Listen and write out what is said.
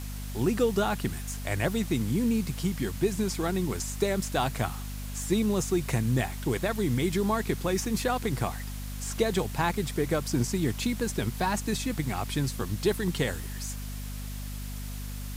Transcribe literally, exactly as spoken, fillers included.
legal documents, and everything you need to keep your business running with Stamps dot com. Seamlessly connect with every major marketplace and shopping cart. Schedule package pickups and see your cheapest and fastest shipping options from different carriers.